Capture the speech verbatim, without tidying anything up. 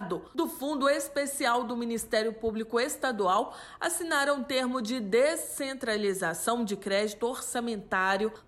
do Fundo Especial do Ministério Público Estadual assinaram um termo de descentralização de crédito orçamentário